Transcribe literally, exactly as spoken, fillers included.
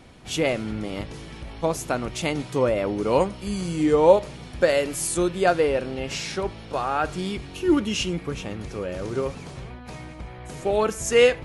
gemme costano cento euro. Io penso di averne shoppati più di cinquecento euro. Forse